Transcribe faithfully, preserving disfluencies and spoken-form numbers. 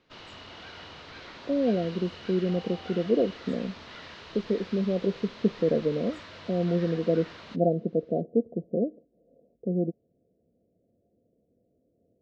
Ale když půjdeme trošku do budoucna, to se už možná trošku zkusí rodina, a můžeme to tady v rámci podcastu zkusit. Takže